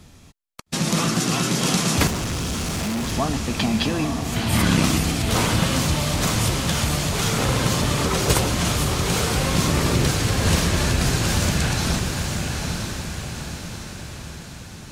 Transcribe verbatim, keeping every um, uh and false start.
It's fun if they can't kill you.